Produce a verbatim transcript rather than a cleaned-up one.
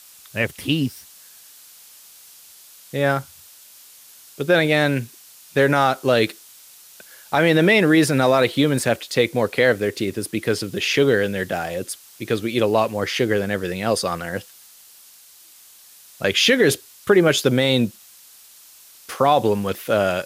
They have teeth. Yeah. But then again, they're not like... I mean, the main reason a lot of humans have to take more care of their teeth is because of the sugar in their diets, because we eat a lot more sugar than everything else on Earth. Like, sugar is pretty much the main problem with uh,